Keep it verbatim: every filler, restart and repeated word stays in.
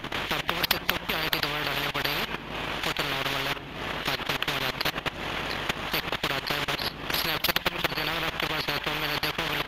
तो आपको मैं सकता हूँ कि आई डी दोबारा डालने पड़ेगा, वो तो नॉर्मल है, बात बात हो जाता है। एक कोड आता है बस, स्नैपचैट पर कर देना अगर आपके पास है तो। मेरा देखो